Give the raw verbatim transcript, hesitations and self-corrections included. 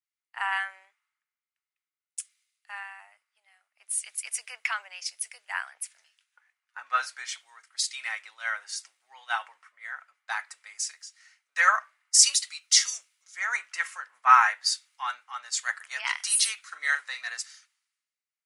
Um, uh, you know, it's it's it's a good combination. It's a good balance for me. I'm Buzz Bishop. We're with Christina Aguilera. This is the world album premiere of Back to Basics. There seems to be two very different vibes on, on this record. You have yes. the D J Premier thing that is